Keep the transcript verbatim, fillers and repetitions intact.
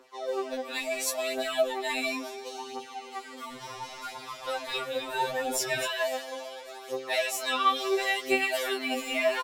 Please swing out a name under the mountain sky. There's no making honey here.